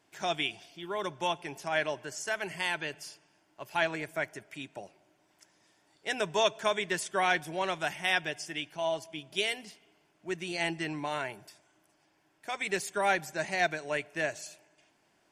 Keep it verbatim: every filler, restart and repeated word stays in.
Covey. He wrote a book entitled The Seven Habits of Highly Effective People. In the book, Covey describes one of the habits that he calls begin with the end in mind. Covey describes the habit like this: